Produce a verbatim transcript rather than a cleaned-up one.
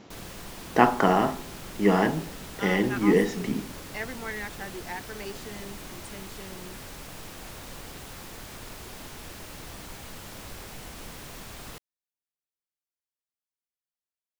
Taka, Yuan, and um, U S D. Every morning I try to do affirmations, intentions.